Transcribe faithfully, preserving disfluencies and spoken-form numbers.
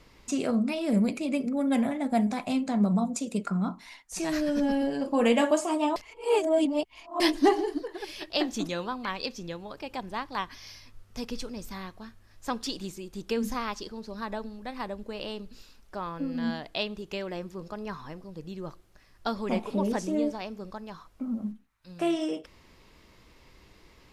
Chị ở ngay ở Nguyễn Thị Định luôn, gần nữa là gần, tại em toàn bảo mong chị thì có, chứ hồi đấy đâu có xa nhau. Thế rồi đấy. Em chỉ nhớ mang máng, em chỉ nhớ mỗi cái cảm giác là thấy cái chỗ này xa quá. Xong chị thì thì kêu xa, chị không xuống Hà Đông, đất Hà Đông quê em. Ừ. Còn uh, em thì kêu là em vướng con nhỏ, em không thể đi được. Ờ hồi Phải đấy cũng một thế phần hình như chứ. do em vướng con nhỏ. Ừ. Ừ. Cái